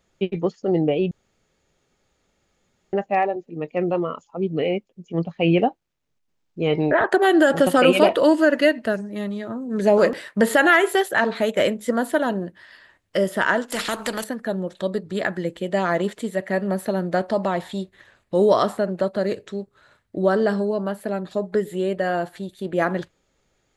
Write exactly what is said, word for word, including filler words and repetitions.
بيبص من بعيد. انا فعلا في المكان ده مع اصحابي البنات، انت متخيله؟ يعني لا طبعا ده تصرفات متخيله. اوفر جدا يعني، اه مزوق. اه. بس انا عايزه اسال حاجه، انت مثلا آه، سالتي حد مثلا كان مرتبط بيه قبل كده، عرفتي اذا كان مثلا ده طبع فيه، هو اصلا ده طريقته، ولا هو مثلا حب زياده فيكي بيعمل